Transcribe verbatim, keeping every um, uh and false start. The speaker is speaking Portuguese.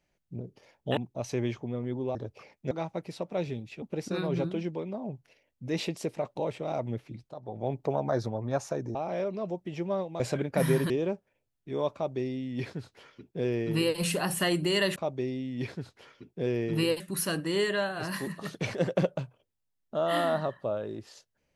né? Um- A cerveja com meu amigo lá. Não, garrafa aqui só pra gente. Eu preciso, não, já tô Uhum. de boa. Não, deixa de ser fracote. Ah, meu filho, tá bom, vamos tomar mais uma. Minha saideira. Ah, eu não, vou pedir uma, uma- essa brincadeira inteira. Eu acabei. é, Ver a a saideira, acabei. ver é, a expulsadeira. expu- Ah, rapaz.